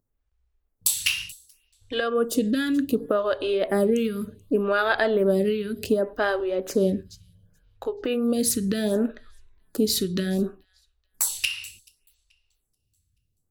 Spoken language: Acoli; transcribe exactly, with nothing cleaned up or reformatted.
Lobo Sudan kipoko iye aryo i mwaka alip aryo ki apar wiye acel. Kupiny me Sudan ki Sudan.